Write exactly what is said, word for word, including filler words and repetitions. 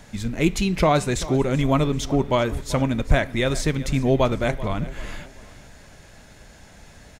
He's in eighteen tries they scored, only one of them scored by someone in the pack. The other seventeen all by the back line.